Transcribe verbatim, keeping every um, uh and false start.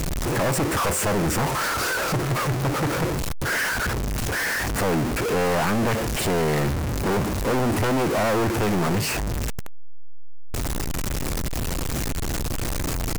انت عايزك تخسرني صح؟ طيب آه عندك آه قولهم تاني. اه قول تاني معلش.